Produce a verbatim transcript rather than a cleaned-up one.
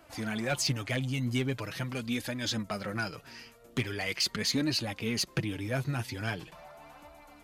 nacionalidad, sino que alguien lleve, por ejemplo, diez años empadronado. Pero la expresión es la que es, prioridad nacional.